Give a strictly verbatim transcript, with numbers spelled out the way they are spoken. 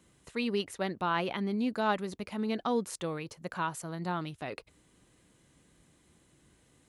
Three weeks went by, and the new guard was becoming an old story to the castle and army folk.